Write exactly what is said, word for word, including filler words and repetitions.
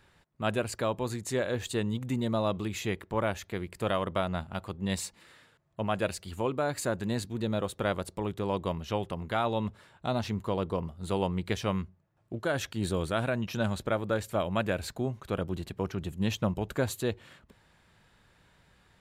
Maďarská opozícia ešte nikdy nemala bližšie k porážke Viktora Orbána ako dnes. O maďarských voľbách sa dnes budeme rozprávať s politologom Zsoltom Gálom a našim kolegom Zolom Mikešom. Ukážky zo zahraničného spravodajstva o Maďarsku, ktoré budete počuť v dnešnom podcaste,